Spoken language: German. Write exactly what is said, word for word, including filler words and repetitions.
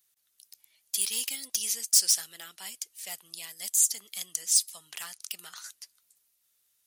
Die Regeln dieser Zusammenarbeit werden ja letzten Endes vom Rat gemacht.